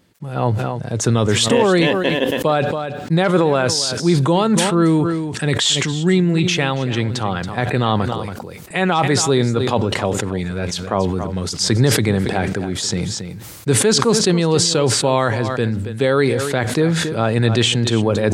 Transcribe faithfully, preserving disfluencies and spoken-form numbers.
Well, well, that's another story, but, but nevertheless, we've gone through an extremely challenging time economically, and obviously in the public health arena, that's probably the most significant impact that we've seen. The fiscal stimulus so far has been very effective, uh, in addition to what Ed